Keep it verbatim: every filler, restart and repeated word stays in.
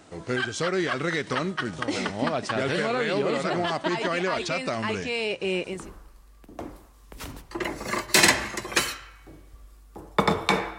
Pero yo sobre al reggaetón, pues, no, bachata. Y al perreo, pero ahora como a pique baile bachata, hombre. Hay que... Eh, en...